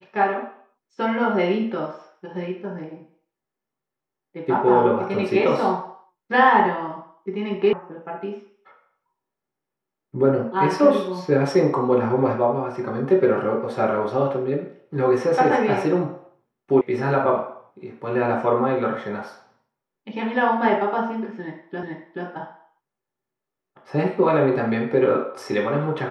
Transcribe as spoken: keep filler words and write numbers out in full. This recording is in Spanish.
es caro. Son los deditos, los deditos de, de Tipo papa, los que tiene bastoncitos. queso. Claro, que tienen queso, se los partís. Bueno, Ay, qué esos rico. se hacen como las gomas de papas básicamente, pero re- o sea, rebusados también. Lo que se hace Pasa es hacer que, un puré, pisás la papa y después le das la forma y lo rellenas. es que a mí la bomba de papa siempre se me explota. Se me explota. Sabes que igual a mí también, pero si le pones muchas